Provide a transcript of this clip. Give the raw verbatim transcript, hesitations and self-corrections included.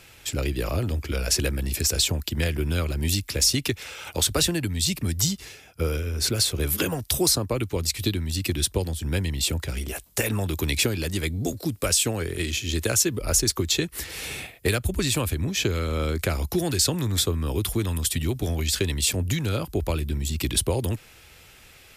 sur la Riviera. Donc là, c'est la manifestation qui met à l'honneur la musique classique. Alors ce passionné de musique me dit euh, cela serait vraiment trop sympa de pouvoir discuter de musique et de sport dans une même émission, car il y a tellement de connexions. Il l'a dit avec beaucoup de passion et, et j'étais assez, assez scotché. Et la proposition a fait mouche, euh, car courant décembre, nous nous sommes retrouvés dans nos studios pour enregistrer une émission d'une heure pour parler de musique et de sport. Donc